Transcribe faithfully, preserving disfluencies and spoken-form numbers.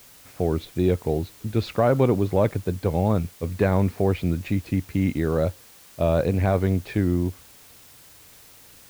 Force vehicles. Describe what it was like at the dawn of downforce in the G T P era, uh, and having to